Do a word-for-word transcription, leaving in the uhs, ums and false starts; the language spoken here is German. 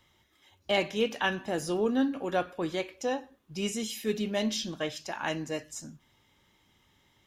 Er geht an Personen oder Projekte, die sich für die Menschenrechte einsetzen.